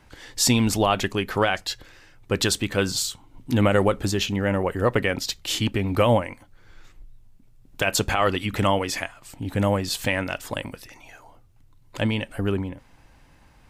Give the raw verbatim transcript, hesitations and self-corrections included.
seems logically correct, but just because no matter what position you're in or what you're up against, keeping going, that's a power that you can always have. You can always fan that flame within you. I mean it. I really mean it.